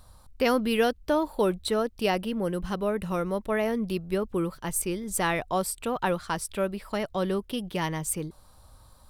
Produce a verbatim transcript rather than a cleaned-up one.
তেওঁ বীৰত্ব, শৌৰ্য, ত্যাগী মনোভাৱৰ ধৰ্মপৰায়ণ দিব্য পুৰুষ আছিল যাৰ অস্ত্ৰ আৰু শাস্ত্ৰৰ বিষয়ে অলৌকিক জ্ঞান আছিল।